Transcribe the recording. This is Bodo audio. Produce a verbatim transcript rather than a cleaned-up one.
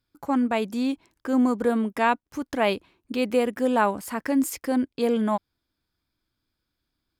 खनबाइदि गोमोब्रोम गाब फुत्राय गेदेर गोलाव साखोन सिखोन एलन